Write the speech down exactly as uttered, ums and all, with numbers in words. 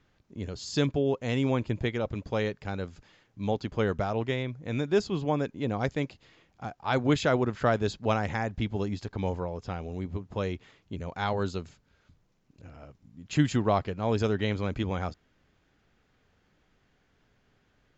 you know, simple, anyone can pick it up and play it kind of multiplayer battle game. And th- this was one that, you know, I think I, I wish I would have tried this when I had people that used to come over all the time, when we would play, you know, hours of uh, Choo Choo Rocket and all these other games when I had people in my house.